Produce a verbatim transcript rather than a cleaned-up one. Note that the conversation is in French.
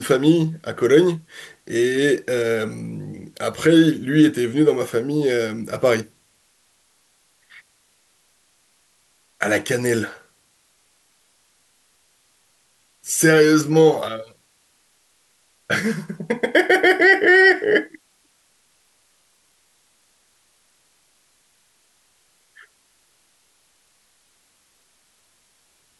famille à Cologne et euh, après lui était venu dans ma famille euh, à Paris, à la cannelle. Sérieusement. euh,